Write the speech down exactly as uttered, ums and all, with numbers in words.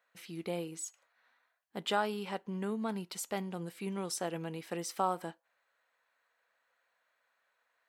a few days. Ajayi had no money to spend on the funeral ceremony for his father.